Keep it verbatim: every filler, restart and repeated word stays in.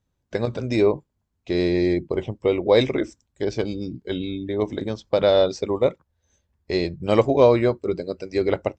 tengo entendido que, por ejemplo, el Wild Rift, que es el, el League of Legends para el celular, eh, no lo he jugado yo, pero tengo entendido que las